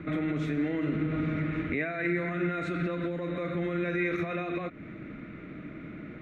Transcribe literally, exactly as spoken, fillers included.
مسلمون يا أيها الناس اتقوا ربكم الذي خلقكم